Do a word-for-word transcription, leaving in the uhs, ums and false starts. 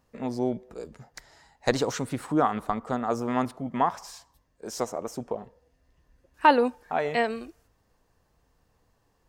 So äh, hätte ich auch schon viel früher anfangen können. Also wenn man es gut macht, ist das alles super. Hallo. Hi. Ähm,